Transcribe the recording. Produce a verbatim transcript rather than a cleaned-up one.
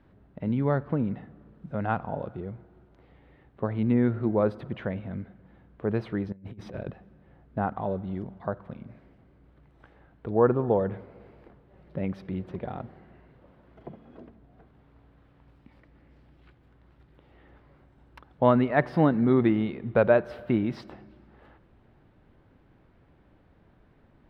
And you are clean, though not all of you." For he knew who was to betray him. For this reason he said, "Not all of you are clean." The word of the Lord. Thanks be to God. Well, in the excellent movie Babette's Feast,